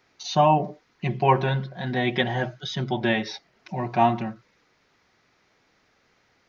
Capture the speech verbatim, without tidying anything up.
so important and they can have simple days or a counter.